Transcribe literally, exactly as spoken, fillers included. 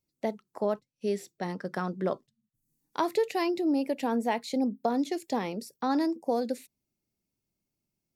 that got his bank account blocked. After trying to make a transaction a bunch of times, Anand called the